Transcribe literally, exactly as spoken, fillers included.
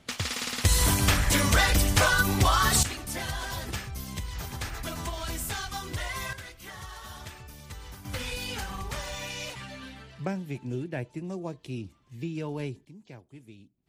Direct from Washington, the voice of America, vê o a. Ban Việt ngữ Đài Tiếng nói Hoa Kỳ, vê o a kính chào quý vị.